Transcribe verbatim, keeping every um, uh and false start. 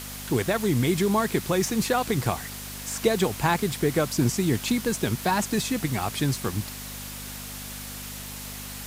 with every major marketplace and shopping cart. Schedule package pickups and see your cheapest and fastest shipping options from